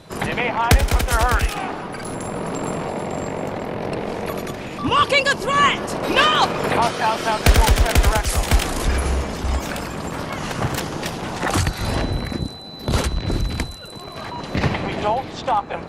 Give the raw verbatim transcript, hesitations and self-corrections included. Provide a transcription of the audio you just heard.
They may hide it, but they're hurting. Mocking a threat! No! Hostiles out the whole sector echo. If we don't stop them,